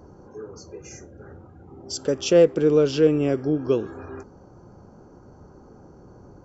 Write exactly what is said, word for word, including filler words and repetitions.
скачай приложение google